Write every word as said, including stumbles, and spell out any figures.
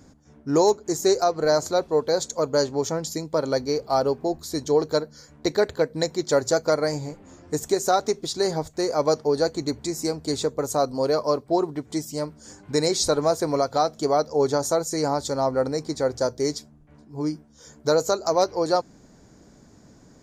लोग इसे अब रेसलर प्रोटेस्ट और ब्रजभूषण सिंह पर लगे आरोपों से जोड़कर टिकट कटने की चर्चा कर रहे हैं। इसके साथ ही पिछले हफ्ते अवध ओझा की डिप्टी सीएम केशव प्रसाद मौर्य और पूर्व डिप्टी सीएम दिनेश शर्मा से मुलाकात के बाद ओझा सर से यहां चुनाव लड़ने की चर्चा तेज हुई। दरअसल अवध ओझा